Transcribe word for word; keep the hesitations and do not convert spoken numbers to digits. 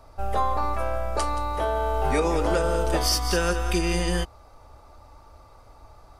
Your love is stuck in